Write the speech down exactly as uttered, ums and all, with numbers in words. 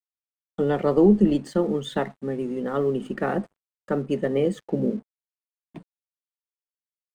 El narrador utilitza un sard meridional unificat que amb Pidanès comú.